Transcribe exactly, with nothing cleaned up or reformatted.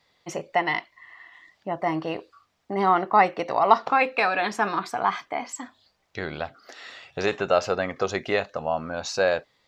Sitten ne jotenkin, ne on kaikki tuolla kaikkeuden samassa lähteessä. Kyllä. Ja sitten taas jotenkin tosi kiehtovaa on myös se, että